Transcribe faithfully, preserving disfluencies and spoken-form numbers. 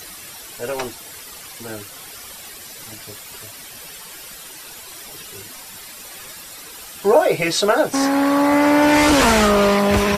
I don't want... no. Right, here's some ads.